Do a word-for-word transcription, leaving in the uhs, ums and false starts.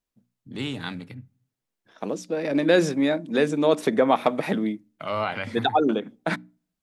ليه يا عم كده؟ خلاص بقى يعني لازم يعني لازم نقعد في الجامعة حبة حلوين. اه على. بنعلم.